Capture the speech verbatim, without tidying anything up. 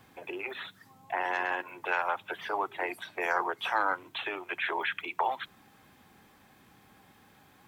and uh, facilitates their return to the Jewish people.